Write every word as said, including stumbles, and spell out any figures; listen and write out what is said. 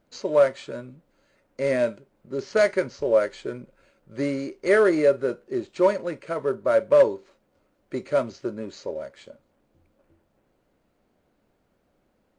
selection and the second selection, the area that is jointly covered by both becomes the new selection.